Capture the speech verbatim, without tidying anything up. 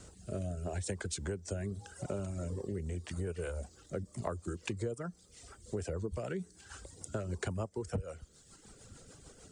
Uh, I think it's a good thing. Uh, we need to get a, a, our group together with everybody, uh, come up with a